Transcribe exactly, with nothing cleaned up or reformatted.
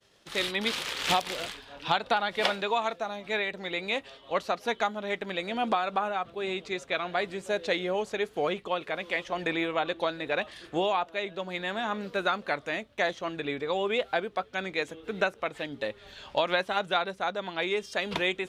Cell में भी आप हर तरह के बंदे को हर तरह के रेट मिलेंगे और सबसे कम रेट मिलेंगे। मैं बार बार आपको यही चीज़ कह रहा हूँ भाई, जिससे चाहिए हो सिर्फ वही कॉल करें, कैश ऑन डिलीवरी वाले कॉल नहीं करें। वो आपका एक दो महीने में हम इंतज़ाम करते हैं कैश ऑन डिलीवरी का, वो भी अभी पक्का नहीं कह सकते, दस परसेंट है। और वैसे आप ज़्यादा से ज़्यादा मंगाइए, इस टाइम रेट